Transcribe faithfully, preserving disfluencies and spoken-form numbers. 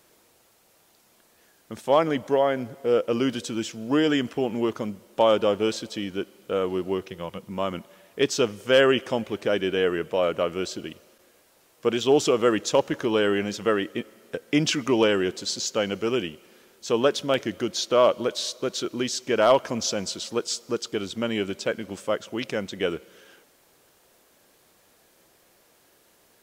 And finally, Brian uh, alluded to this really important work on biodiversity that uh, we're working on at the moment. It's a very complicated area, biodiversity, but it's also a very topical area and it's a very in uh, integral area to sustainability. So let's make a good start. Let's, let's at least get our consensus. Let's, let's get as many of the technical facts we can together.